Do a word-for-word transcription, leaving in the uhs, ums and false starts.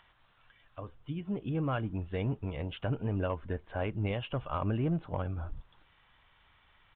Aus diesen ehemaligen Senken entstanden im Laufe der Zeit nährstoffarme Lebensräume.